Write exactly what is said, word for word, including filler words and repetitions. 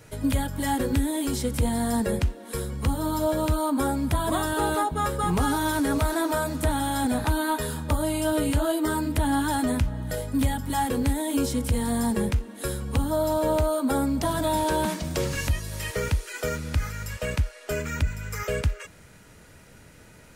Gaplarini eshitgani o Montana, mana mana Montana, oy oy oy Montana. Gaplarini eshitgani o Montana.